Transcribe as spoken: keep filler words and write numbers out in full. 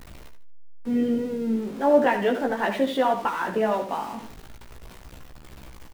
嗯，那我感觉可能还是需要拔掉吧。